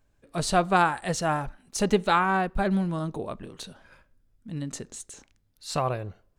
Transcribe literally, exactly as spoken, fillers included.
Og så var, altså, så det var på alle mulige måder en god oplevelse. Men intenst. Sådan.